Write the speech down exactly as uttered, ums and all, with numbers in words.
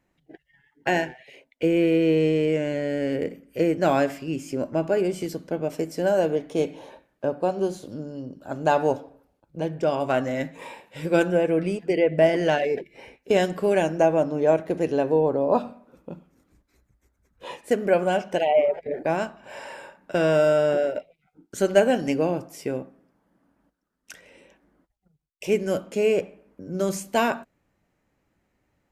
Eh, e, e no, è fighissimo, ma poi io ci sono proprio affezionata perché eh, quando s- mh, andavo da giovane, quando ero libera e bella e, e ancora andavo a New York per lavoro, sembra un'altra epoca, eh, sono andata al negozio che, no- che non sta